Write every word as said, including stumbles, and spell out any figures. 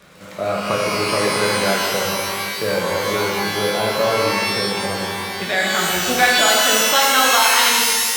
Uh, flexible target bearing access. Yeah, the, the N F L is very confident. Congratulations. Let me know that.